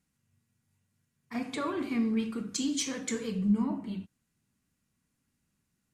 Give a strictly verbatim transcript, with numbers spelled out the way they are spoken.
I told him we could teach her to ignore people.